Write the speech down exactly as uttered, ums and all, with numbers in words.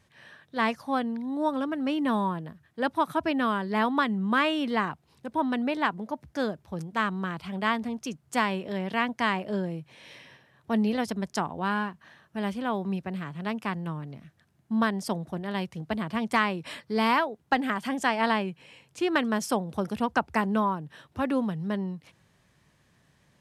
หลายคนง่วงแล้วมันไม่นอนอ่ะแล้วพอเข้าไปนอนแล้วมันไม่หลับแล้วพอมันไม่หลับมันก็เกิดผลตามมาทางด้านทั้งจิตใจเอ่ยร่างกายเอ่ยวันนี้เราจะมาเจาะว่าเวลาที่เรามีปัญหาทางด้านการนอนเนี่ยมันส่งผลอะไรถึงปัญหาทางใจแล้วปัญหาทางใจอะไรที่มันมาส่งผลกระทบกับการนอนเพราะดูเหมือนมัน